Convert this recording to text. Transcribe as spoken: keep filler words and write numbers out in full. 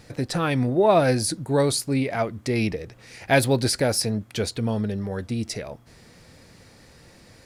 at the time was grossly outdated, as we'll discuss in just a moment in more detail.